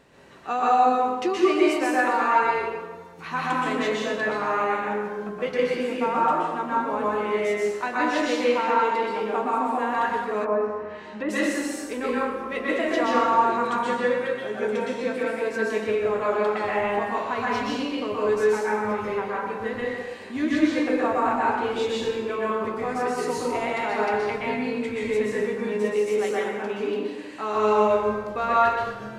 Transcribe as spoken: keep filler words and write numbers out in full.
Uh, two things that I have to mention that I am a bit iffy about. Number one is, I wish they had it in a long format, because this is, you know, with, with a job, you have to do it, you have to dip your fingers and take it out, and for hygiene purposes, I'm very happy with it. Usually with the cup application, you know, because it's so airtight, every nutrient is ingredients is like clean. Um, but